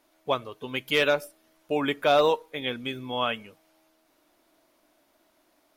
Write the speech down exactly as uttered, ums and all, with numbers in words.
Cuando tú me quieras, publicado en el mismo año.